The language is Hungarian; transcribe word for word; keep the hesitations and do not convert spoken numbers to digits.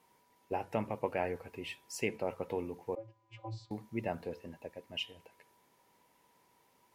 Láttam papagájokat is, szép tarka tolluk volt, s hosszú, vidám történeteket meséltek.